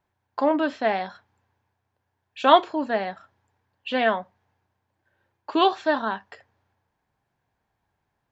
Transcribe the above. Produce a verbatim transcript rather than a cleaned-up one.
Combeferre, Jean Prouvaire, géant, Courfeyrac.